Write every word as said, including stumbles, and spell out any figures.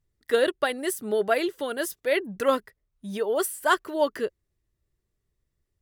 کر پننس موبایل فونس پیٹھ درٛۄکھ۔ یہ اوس سخ ووکھٕ۔